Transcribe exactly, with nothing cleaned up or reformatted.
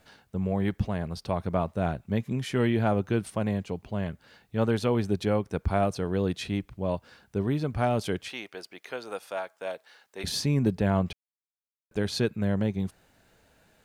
the more you plan. Let's talk about that. Making sure you have a good financial plan. You know, there's always the joke that pilots are really cheap. Well, the reason pilots are cheap is because of the fact that they've seen the downturn. They're sitting there making